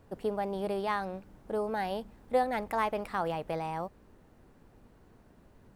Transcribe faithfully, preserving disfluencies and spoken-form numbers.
คือพิมพ์วันนี้หรือยังรู้ไหมเรื่องนั้นกลายเป็นข่าวใหญ่ไปแล้ว